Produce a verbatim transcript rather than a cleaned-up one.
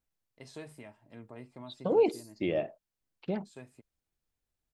Es Suecia, el país que más islas tiene. Suecia. ¿Qué? Suecia.